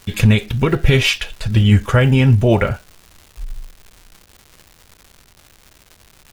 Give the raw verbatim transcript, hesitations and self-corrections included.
connect Budapest to the Ukrainian border.